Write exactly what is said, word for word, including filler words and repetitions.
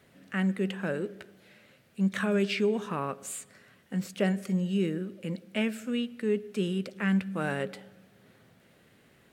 and good hope, encourage your hearts and strengthen you in every good deed and word.